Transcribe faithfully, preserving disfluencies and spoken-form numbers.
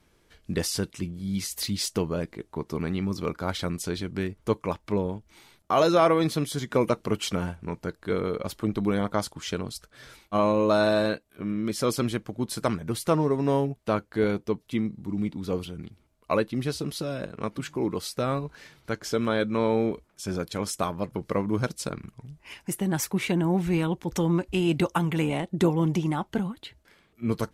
Deset lidí z tří stovek, jako to není moc velká šance, že by to klaplo. Ale zároveň jsem si říkal, tak proč ne, no tak uh, aspoň to bude nějaká zkušenost. Ale myslel jsem, že pokud se tam nedostanu rovnou, tak uh, to tím budu mít uzavřený. Ale tím, že jsem se na tu školu dostal, tak jsem najednou se začal stávat opravdu hercem. No. Vy jste na zkušenou vyjel potom i do Anglie, do Londýna, proč? No tak